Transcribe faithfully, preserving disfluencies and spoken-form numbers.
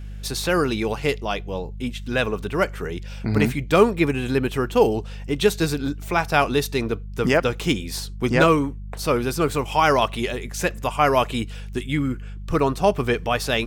necessarily you'll hit like well each level of the directory, mm-hmm. but if you don't give it a delimiter at all, it just does it flat out listing the the, yep. the keys with yep. no so there's no sort of hierarchy except the hierarchy that you put on top of it by saying